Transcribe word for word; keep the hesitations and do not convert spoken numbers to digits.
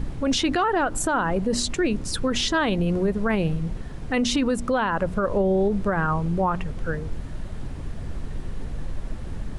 When she got outside, the streets were shining with rain, and she was glad of her old brown waterproof.